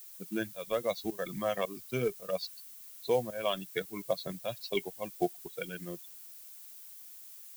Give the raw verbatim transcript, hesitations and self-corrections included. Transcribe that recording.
Nad lendavad väga suurel määral töö pärast. Soome elanike hulgas on tähtsal kohal puhkuselennud.